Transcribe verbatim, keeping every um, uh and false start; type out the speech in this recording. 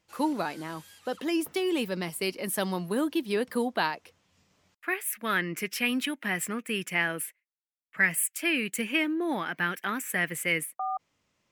call right now, but please do leave a message and someone will give you a call back. Press one to change your personal details. Press two to hear more about our services.